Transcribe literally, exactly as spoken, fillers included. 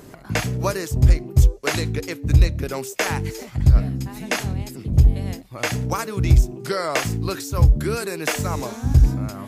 What is paper to a nigga if the nigga don't stack? Why do these girls look so good in the summer?